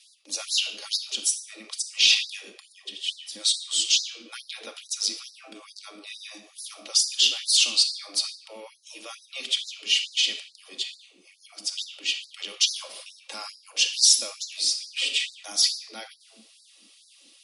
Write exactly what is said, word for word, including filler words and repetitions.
Zawsze każde przedstawienie chcemy siebie wypowiedzieć, w związku z czym nagle ta praca z Iwaniem była dla mnie fantastyczna i wstrząsająca, bo Iwan nie chciał, żebyśmy się wypowiedzieli. Iwan chce, żeby się wypowiedział Czyjowi. Ta oczywista oczywistość nas jednak